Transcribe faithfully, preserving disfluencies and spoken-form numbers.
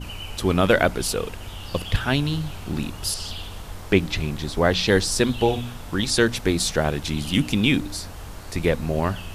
to another episode of Tiny Leaps, Big Changes, where I share simple, research-based strategies you can use to get more